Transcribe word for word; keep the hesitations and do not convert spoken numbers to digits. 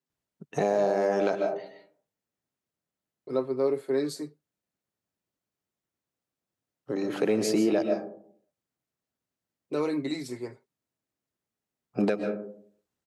آه لا. بيلعب في الدوري الفرنسي؟ الفرنسي لا. دوري انجليزي كده؟ ده